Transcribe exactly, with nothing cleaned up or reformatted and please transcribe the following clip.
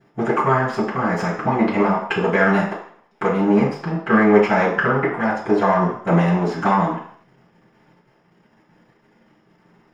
With a cry of surprise, I pointed him out to the baronet, but in the instant during which I had turned to grasp his arm, the man was gone.